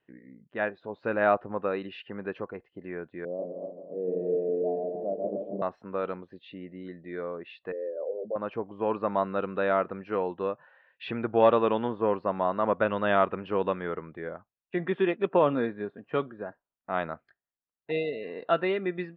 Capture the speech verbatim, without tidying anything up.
gel sosyal hayatımı da ilişkimi de çok etkiliyor diyor. Ee, aslında aramız hiç iyi değil diyor. İşte o bana çok zor zamanlarımda yardımcı oldu. Şimdi bu aralar onun zor zamanı ama ben ona yardımcı olamıyorum diyor. Çünkü sürekli porno izliyorsun. Çok güzel. Aynen. Ee, Adayemi biz